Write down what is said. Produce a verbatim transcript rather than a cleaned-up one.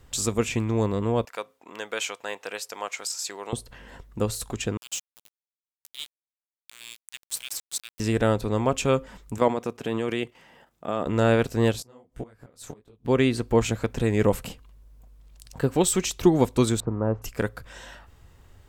че завърши нула на нула, така не беше от най-интересните мачове със сигурност. Доста скучен мач. Изигрането на матча, двамата треньори а, на Евертън и Арсенал поеха своите отбори и започнаха тренировки. Какво се случи друго в този осемнадесети кръг?